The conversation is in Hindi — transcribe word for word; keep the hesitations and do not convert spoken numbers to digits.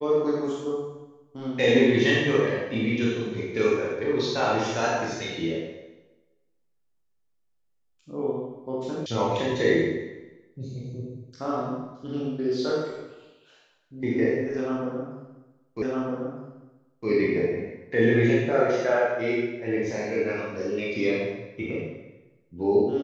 और कोई पूछ लो। हम्म। टेलीविजन जो है, टीवी जो तुम देखते हो घर पे, उसका आविष्कार किसने किया है? ओ, ऑप्शन। इसमें ऑप्शन चाहिए? हाँ। बेशक। ठीक है, दे देना पड़ा, देना पड़ा। कोई दिक्कत नहीं। टेलीविजन का आविष्कार एक अलेक्जेंडर ग्राहम बेल ने किया है। ठीक है, वो